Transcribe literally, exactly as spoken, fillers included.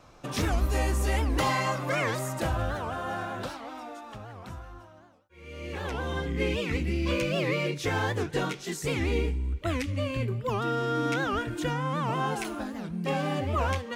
Truth is it never stops. We all need each other, don't you see? We need one just